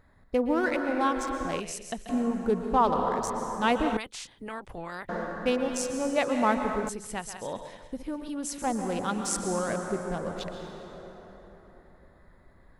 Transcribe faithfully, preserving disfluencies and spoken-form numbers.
There were in the last place a few good followers, neither rich nor poor, famous nor yet remarkably successful, with whom he was friendly on the score of good fellowship.